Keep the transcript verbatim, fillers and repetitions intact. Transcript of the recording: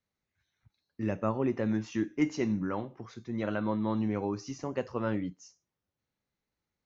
La parole est à Monsieur Étienne Blanc, pour soutenir l'amendement numéro six cent quatre-vingt-huit.